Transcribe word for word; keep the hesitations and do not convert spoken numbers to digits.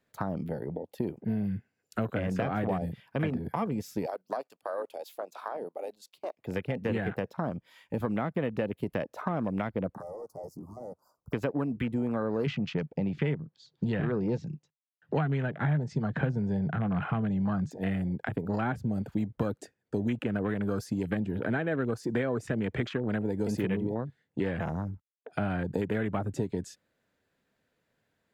time variable too. Mm. Okay, and so that's I why. Didn't, I mean, I obviously, I'd like to prioritize friends higher, but I just can't because I can't dedicate yeah. that time. If I'm not going to dedicate that time, I'm not going to prioritize you higher because that wouldn't be doing our relationship any favors. Yeah, it really isn't. Well, I mean, like I haven't seen my cousins in I don't know how many months, and I think last month we booked the weekend that we're going to go see Avengers, and I never go see. They always send me a picture whenever they go Infinity see it. War? Yeah, uh-huh. uh, they they already bought the tickets.